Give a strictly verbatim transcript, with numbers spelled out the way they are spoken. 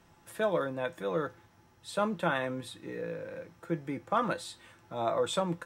filler, and that filler sometimes uh, could be pumice uh, or some